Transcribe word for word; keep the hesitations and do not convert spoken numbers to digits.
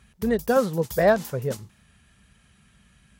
then it does look bad for him.